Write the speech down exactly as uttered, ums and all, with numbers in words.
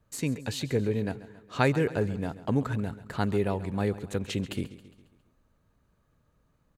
ꯁꯤꯡ ꯑꯁꯤꯒ ꯂꯣꯏꯅꯅ ꯍꯥꯏꯗꯔ ꯑꯂꯤꯅ ꯑꯃꯨꯛ ꯍꯟꯅ ꯈꯥꯟꯗꯦ ꯔꯥꯎꯒꯤ ꯃꯥꯌꯣꯛꯇ ꯆꯪꯁꯤꯟꯈꯤ꯫